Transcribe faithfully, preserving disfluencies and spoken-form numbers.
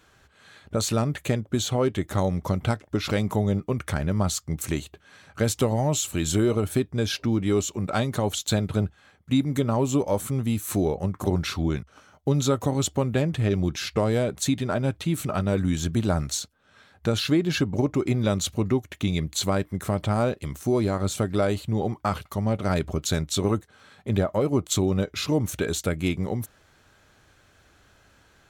Das Land kennt bis heute kaum Kontaktbeschränkungen und keine Maskenpflicht. Restaurants, Friseure, Fitnessstudios und Einkaufszentren blieben genauso offen wie Vor- und Grundschulen. Unser Korrespondent Helmut Steuer zieht in einer tiefen Analyse Bilanz. Das schwedische Bruttoinlandsprodukt ging im zweiten Quartal im Vorjahresvergleich nur um acht Komma drei Prozent zurück. In der Eurozone schrumpfte es dagegen um